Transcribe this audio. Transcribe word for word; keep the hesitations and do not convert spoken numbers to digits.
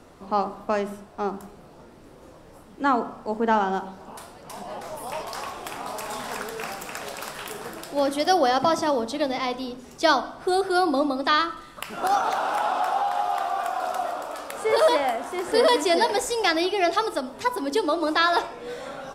好，不好意思，嗯。那我, 我回答完了。我觉得我要报一下我这个人的 I D， 叫呵呵萌萌哒。谢谢谢谢。呵呵姐那么性感的一个人，他们怎么他怎么就萌萌哒了？